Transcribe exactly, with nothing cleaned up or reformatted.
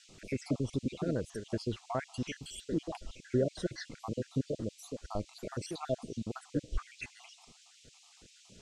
It's supposed to be honest. This is why teachers speak. We also explain other components of our society in Western